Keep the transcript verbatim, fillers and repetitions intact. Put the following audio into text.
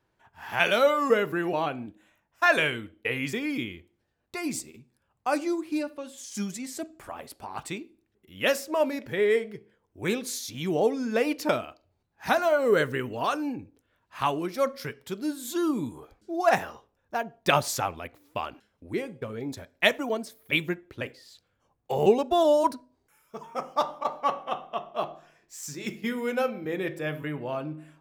Hello, everyone. Hello, Daisy. Daisy, are you here for Susie's surprise party? Yes, Mummy Pig. We'll see you all later. Hello, everyone. How was your trip to the zoo? Well, that does sound like fun. We're going to everyone's favorite place. All aboard! See you in a minute, everyone.